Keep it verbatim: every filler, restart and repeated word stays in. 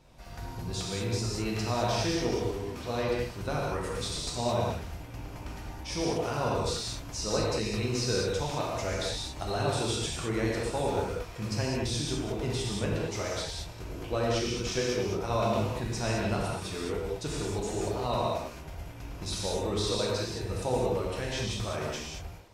This means that the entire schedule will be played without reference to time. Short hours. Selecting and insert top-up tracks allows us to create a folder containing suitable instrumental tracks that will play should the scheduled hour not contain enough material to fill the full hour. This folder is selected in the folder locations page.